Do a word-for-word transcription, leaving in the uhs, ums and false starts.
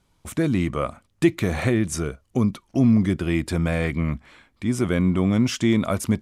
Auf der Leber dicke Hälse und umgedrehte Mägen. Diese Wendungen stehen als